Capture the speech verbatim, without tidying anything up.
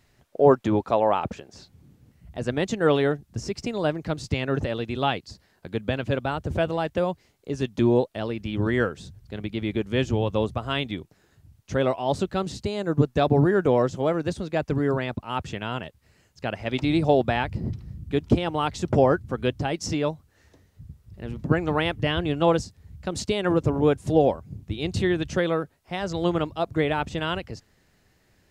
or dual color options. As I mentioned earlier, the sixteen eleven comes standard with L E D lights. A good benefit about the Featherlite, though, is a dual L E D rears. It's going to give you a good visual of those behind you. Trailer also comes standard with double rear doors. However, this one's got the rear ramp option on it. It's got a heavy-duty holdback, good cam lock support for good tight seal. And as we bring the ramp down, you'll notice it comes standard with a wood floor. The interior of the trailer has an aluminum upgrade option on it because